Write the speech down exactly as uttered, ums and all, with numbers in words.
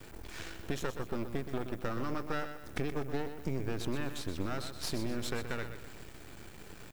Πίσω από τον τίτλο και τα ονόματα κρύβονται οι δεσμεύσεις μας, σημείωσε χαρακτηριστικά.